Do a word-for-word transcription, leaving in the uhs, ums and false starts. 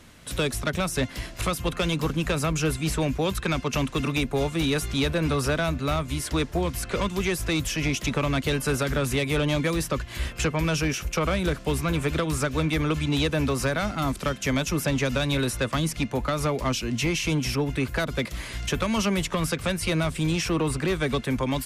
To Ekstraklasy. Trwa spotkanie Górnika Zabrze z Wisłą Płock. Na początku drugiej połowy jest jeden do zera dla Wisły Płock. O dwudziesta trzydzieści Korona Kielce zagra z Jagiellonią Białystok. Przypomnę, że już wczoraj Lech Poznań wygrał z Zagłębiem Lubin jeden do zera, a w trakcie meczu sędzia Daniel Stefański pokazał aż dziesięć żółtych kartek. Czy to może mieć konsekwencje na finiszu rozgrywek? O tym pomocnik